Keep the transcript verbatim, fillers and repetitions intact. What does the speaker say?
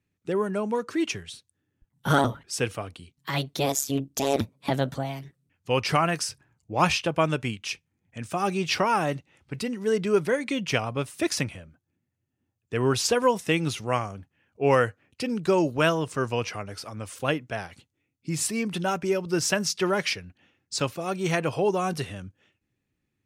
there were no more creatures. Oh, said Foggy. I guess you did have a plan. Voltronics washed up on the beach, and Foggy tried, but didn't really do a very good job of fixing him. There were several things wrong, or didn't go well for Voltronics on the flight back. He seemed to not be able to sense direction, so Foggy had to hold on to him